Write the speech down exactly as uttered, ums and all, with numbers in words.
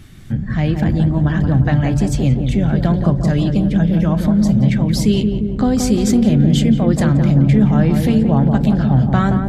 喺發現奧密克戎病例之前，珠海當局就已經採取咗封城嘅措施。該市星期五宣布暫停珠海飛往北京嘅航班。